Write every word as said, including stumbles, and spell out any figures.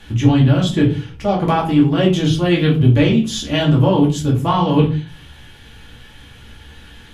joined us to talk about the legislative debates and the votes that followed.